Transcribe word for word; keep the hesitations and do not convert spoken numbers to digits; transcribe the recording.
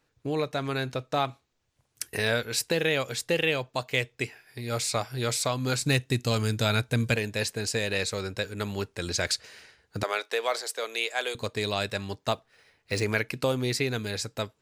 mulla tämmöinen tota, stereo, stereopaketti, jossa, jossa on myös nettitoimintaa näiden perinteisten C D-soitenten ynnä muiden lisäksi. No, tämä nyt ei varsinaisesti ole niin älykotilaite, mutta esimerkki toimii siinä mielessä, että